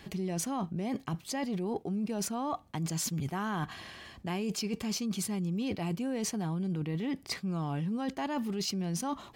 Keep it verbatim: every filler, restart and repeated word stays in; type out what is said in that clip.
들려서 맨 앞자리로 옮겨서 앉았습니다. 나이 지긋하신 기사님이 라디오에서 나오는 노래를 흥얼흥얼 따라 부르시면서